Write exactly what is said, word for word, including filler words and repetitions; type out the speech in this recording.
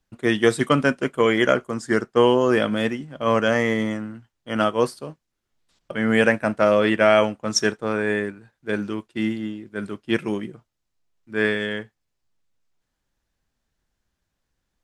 Que yo estoy contento de que voy a ir al concierto de Ameri ahora en, en agosto. A mí me hubiera encantado ir a un concierto del, del Duki, del Duki Rubio. De,